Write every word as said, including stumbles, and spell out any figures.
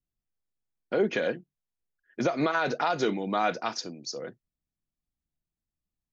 Okay. Is that Mad Adam or Mad Atom? Sorry.